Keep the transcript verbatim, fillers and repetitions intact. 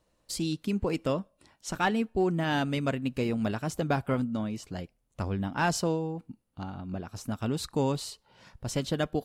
Si Kim po ito. Sakali po na may marinig kayong malakas na background noise like tahol ng aso, uh, malakas na kaluskos, pasensya na po